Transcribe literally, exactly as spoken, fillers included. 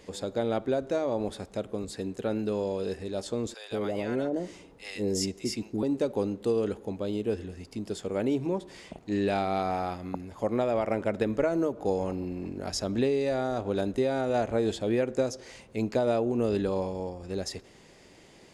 Pues acá en La Plata vamos a estar concentrando desde las once de la mañana en siete y cincuenta con todos los compañeros de los distintos organismos. La jornada va a arrancar temprano con asambleas, volanteadas, radios abiertas en cada uno de los de las escuelas.